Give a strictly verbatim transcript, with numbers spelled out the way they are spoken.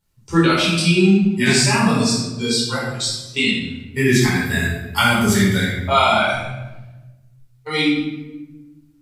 production team. Yeah. The sound on this this record is thin. It is kind of thin. I have the same thing. Uh, I mean,